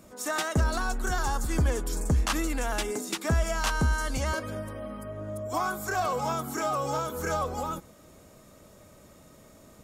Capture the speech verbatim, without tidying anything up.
Segala craft metu Nina yesikaya ni happy One flow, one flow, one flow, one